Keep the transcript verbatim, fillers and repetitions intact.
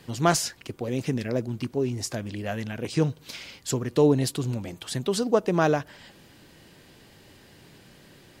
los más que pueden generar algún tipo de inestabilidad en la región, sobre todo en estos momentos. Entonces Guatemala